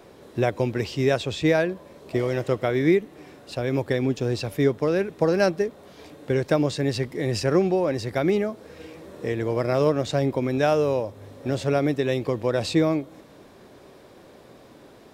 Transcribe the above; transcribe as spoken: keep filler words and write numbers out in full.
la complejidad social que hoy nos toca vivir. Sabemos que hay muchos desafíos por, de, por delante, pero estamos en ese, en ese rumbo, en ese camino. El gobernador nos ha encomendado no solamente la incorporación